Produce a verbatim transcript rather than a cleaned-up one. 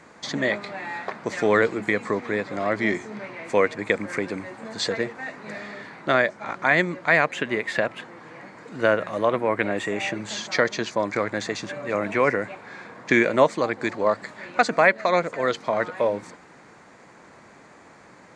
to make before it would be appropriate, in our view, for it to be given freedom of the city. Now, I'm, I absolutely accept that a lot of organisations, churches, voluntary organisations, the Orange Order, do an awful lot of good work as a byproduct or as part of